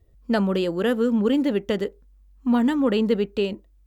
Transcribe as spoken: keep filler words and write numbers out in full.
நம்முடைய உறவு முறிந்துவிட்டது. மனம் உடைந்து விட்டேன்.